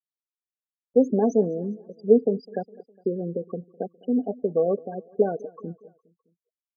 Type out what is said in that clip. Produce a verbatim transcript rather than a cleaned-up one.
This mezzanine was reconstructed during the construction of the Worldwide Plaza complex.